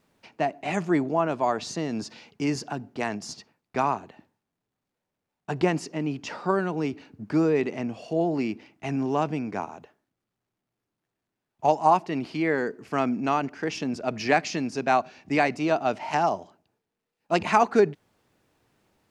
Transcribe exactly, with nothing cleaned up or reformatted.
that every one of our sins is against God, against an eternally good and holy and loving God. I'll often hear from non-Christians objections about the idea of hell. Like, how could